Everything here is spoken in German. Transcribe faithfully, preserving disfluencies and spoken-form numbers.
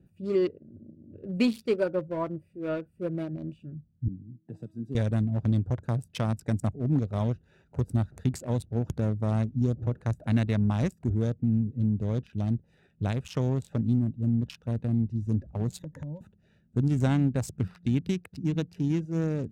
viel wichtiger geworden für, für mehr Menschen. Mhm. Deshalb sind Sie ja dann auch in den Podcast-Charts ganz nach oben gerauscht. Kurz nach Kriegsausbruch, da war Ihr Podcast einer der meistgehörten in Deutschland. Live-Shows von Ihnen und Ihren Mitstreitern, die sind ausverkauft. Würden Sie sagen, das bestätigt Ihre These,